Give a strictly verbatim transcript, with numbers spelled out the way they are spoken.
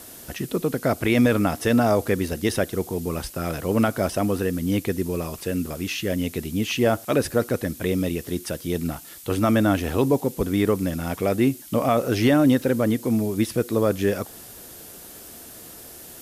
A či toto taká priemerná cena, ako keby za desať rokov bola stále rovnaká, samozrejme niekedy bola o cen dva vyššia, niekedy nižšia, ale skrátka ten priemer je tridsaťjeden. To znamená, že hlboko pod výrobné náklady. No a žiaľ, netreba nikomu vysvetľovať, že